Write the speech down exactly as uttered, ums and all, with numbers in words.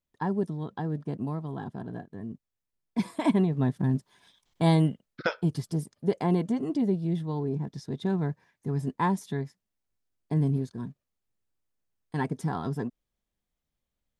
I would I would get more of a laugh out of that than any of my friends. And it just does, and it didn't do the usual, we have to switch over. There was an asterisk, and then he was gone. And I could tell. I was like,